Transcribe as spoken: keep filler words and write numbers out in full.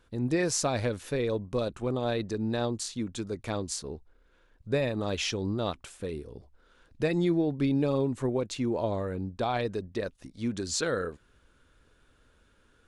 In this I have failed, but when I denounce you to the council, then I shall not fail. Then you will be known for what you are and die the death you deserve.